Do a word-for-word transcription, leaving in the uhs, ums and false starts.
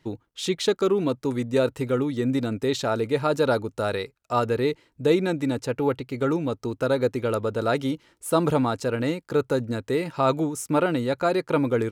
ಶಿಕ್ಷಕರು ಮತ್ತು ವಿದ್ಯಾರ್ಥಿಗಳು ಎಂದಿನಂತೆ ಶಾಲೆಗೆ ಹಾಜರಾಗುತ್ತಾರೆ, ಆದರೆ ದೈನಂದಿನ ಚಟುವಟಿಕೆಗಳು ಮತ್ತು ತರಗತಿಗಳ ಬದಲಾಗಿ ಸಂಭ್ರಮಾಚರಣೆ, ಕೃತಜ್ಞತೆ ಹಾಗೂ ಸ್ಮರಣೆಯ ಕಾರ್ಯಕ್ರಮಗಳಿರುತ್ತವೆ.